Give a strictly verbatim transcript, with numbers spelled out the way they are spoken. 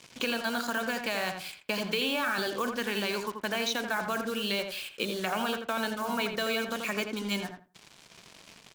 مشكلة إن أنا أخرّجها ك كهدية على الorder اللي هيخرج، فده هيشجّع برضه ال العُملا بتوعنا إن هم يبدأوا ياخدوا الحاجات مننا.